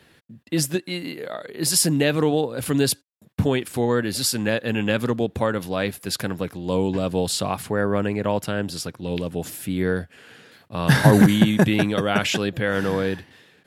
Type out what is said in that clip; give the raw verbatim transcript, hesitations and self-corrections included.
is the is this inevitable from this point forward? Is this an, an inevitable part of life? This kind of like low level software running at all times. This like low level fear. Um, are we being irrationally paranoid?